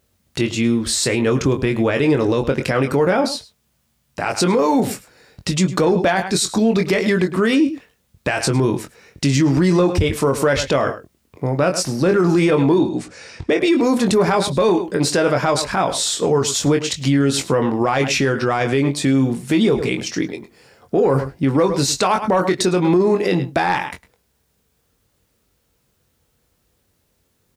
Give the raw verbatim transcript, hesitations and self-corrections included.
Did you say no to a big wedding and elope at the county courthouse? That's a move. Did you go back to school to get your degree? That's a move. Did you relocate for a fresh start? Well, that's literally a move. Maybe you moved into a houseboat instead of a house house, or switched gears from rideshare driving to video game streaming. Or you rode the stock market to the moon and back.